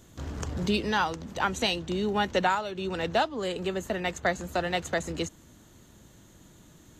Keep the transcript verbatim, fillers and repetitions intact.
Do you, no, I'm saying, do you want the dollar or do you want to double it and give it to the next person so the next person gets